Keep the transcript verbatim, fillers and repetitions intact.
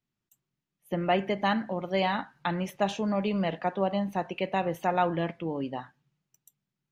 Zenbaitetan, ordea, aniztasun hori merkatuaren zatiketa bezala ulertu ohi da.